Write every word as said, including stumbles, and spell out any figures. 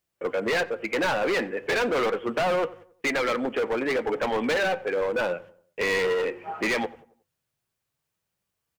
candidato, así que nada, bien, esperando los resultados, sin hablar mucho de política porque estamos en veda, pero nada, eh, diríamos